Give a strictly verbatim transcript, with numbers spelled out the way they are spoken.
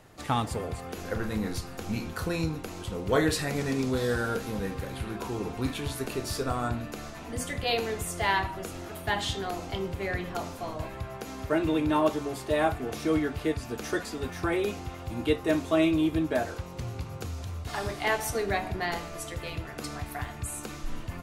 consoles. Everything is neat and clean. There's no wires hanging anywhere. You know, they've got these really cool little bleachers the kids sit on. Mister Game Room staff was professional and very helpful. Friendly, knowledgeable staff will show your kids the tricks of the trade and get them playing even better. I would absolutely recommend Mister Game Room to my friends.